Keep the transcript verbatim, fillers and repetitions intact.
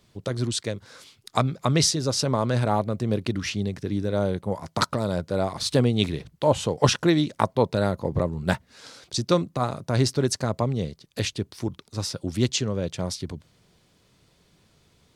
tak s Ruskem. A, a my si zase máme hrát na ty Mirky Dušíny, který teda jako a takhle ne, teda a s těmi nikdy. To jsou oškliví a to teda jako opravdu ne. Přitom ta, ta historická paměť ještě furt zase u většinové části